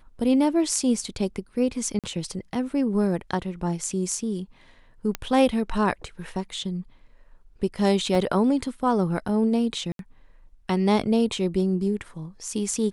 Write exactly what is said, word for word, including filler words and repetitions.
but he never ceased to take the greatest interest in every word uttered by Ci-ci, who played her part to perfection, because she had only to follow her own nature, and that nature being beautiful, Ci-ci